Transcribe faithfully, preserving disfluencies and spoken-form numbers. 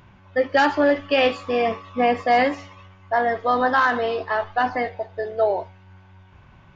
The Goths were engaged near Naissus, while the Roman army advanced from the north.